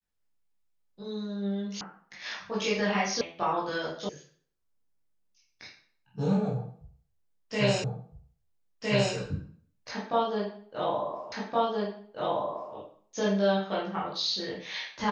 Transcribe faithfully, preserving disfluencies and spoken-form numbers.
我觉得还是包的重，哦，确实对确对，实，它包的哦，它包的哦，真的很好吃。